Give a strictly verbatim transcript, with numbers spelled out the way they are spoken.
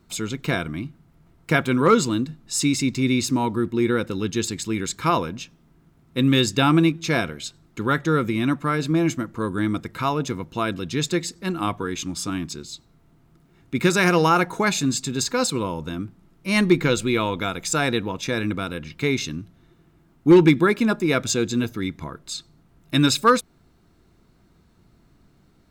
Officers Academy, Captain Roseland, C C T D Small Group Leader at the Logistics Leaders College, and Miz Dominique Chatters, Director of the Enterprise Management Program at the College of Applied Logistics and Operational Sciences. Because I had a lot of questions to discuss with all of them, and because we all got excited while chatting about education, we will be breaking up the episodes into three parts. In this first